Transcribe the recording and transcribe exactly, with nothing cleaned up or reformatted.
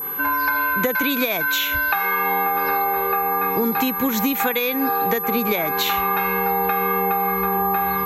de trilleig. Un tipus diferent de trilleig.